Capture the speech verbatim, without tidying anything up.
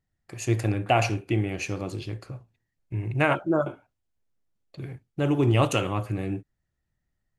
所以可能大学并没有修到这些课。嗯，那那对，那如果你要转的话，可能